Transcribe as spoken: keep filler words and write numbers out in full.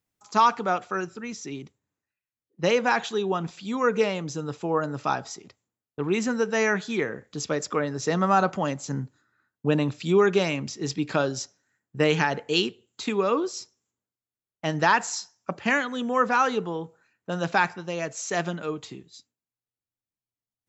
to talk about for a three seed, they've actually won fewer games than the four and the five seed. The reason that they are here, despite scoring the same amount of points and winning fewer games, is because they had eight two ohs, and that's apparently more valuable than the fact that they had seven oh twos.